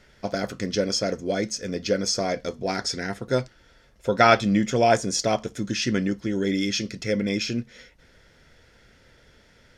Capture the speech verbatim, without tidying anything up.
of African genocide of whites and the genocide of blacks in Africa, for God to neutralize and stop the Fukushima nuclear radiation contamination